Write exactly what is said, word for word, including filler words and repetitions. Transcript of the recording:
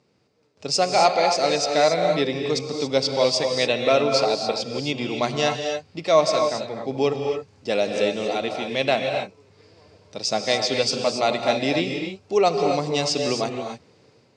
Tersangka A P S alias Karen diringkus petugas Polsek Medan Baru saat bersembunyi di rumahnya di kawasan Kampung Kubur, Jalan Zainul Arifin, Medan. Tersangka yang sudah sempat melarikan diri pulang ke rumahnya sebelum